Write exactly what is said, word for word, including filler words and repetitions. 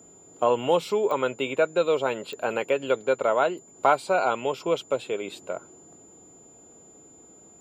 El mosso amb antiguitat de dos anys en aquest lloc de treball passa a mosso especialista.